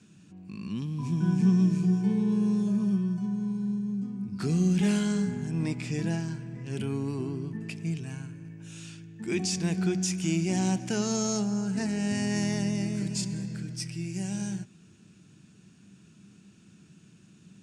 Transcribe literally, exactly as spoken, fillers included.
गोरा निखरा रूप खिला, कुछ न कुछ किया तो है, कुछ न कुछ किया।